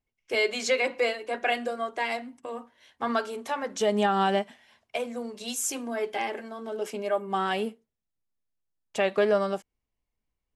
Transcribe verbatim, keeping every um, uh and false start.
che dice che, pe- che prendono tempo. Mamma, Gintama è geniale, è lunghissimo, è eterno, non lo finirò mai. Cioè, quello non lo...